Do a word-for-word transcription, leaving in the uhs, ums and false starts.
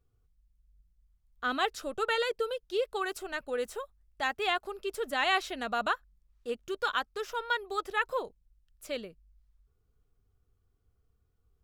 আমার ছোটবেলায় তুমি কী করেছ না করেছ তাতে এখন কিছু যায় আসে না বাবা। একটু তো আত্মসম্মান বোধ রাখো! ছেলে